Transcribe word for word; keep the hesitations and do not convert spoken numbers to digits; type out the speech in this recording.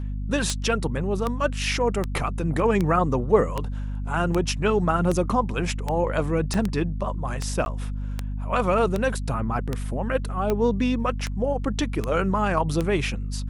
This, gentlemen, was a much shorter cut than going round the world, and which no man has accomplished or ever attempted but myself. However, the next time I perform it, I will be much more particular in my observations.